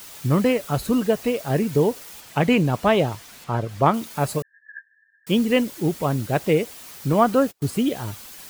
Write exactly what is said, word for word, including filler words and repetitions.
ᱱᱚᱸᱰᱮ ᱟᱹᱥᱩᱞ ᱜᱟᱛᱮ ᱟᱹᱨᱤ ᱫᱚ ᱟᱹᱰᱤ ᱱᱟᱯᱟᱭᱟ ᱟᱨ ᱵᱟᱝ ᱟᱥᱚᱜ ᱤᱧᱨᱮᱱ ᱩᱯᱼᱟᱱ ᱜᱟᱛᱮ ᱱᱚᱶᱟ ᱫᱚᱭ ᱠᱩᱥᱤᱭᱟᱜᱼᱟ ᱾